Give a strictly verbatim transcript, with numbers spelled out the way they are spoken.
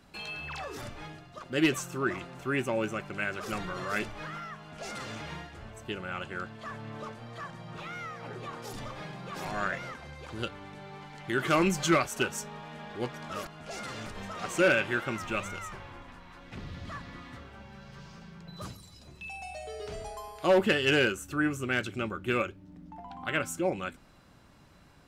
Maybe it's three. Three is always like the magic number, right? Let's get him out of here. Alright. Here comes justice. What? Uh, I said, here comes justice. Oh, okay, it is. Three was the magic number. Good. I got a skull knife.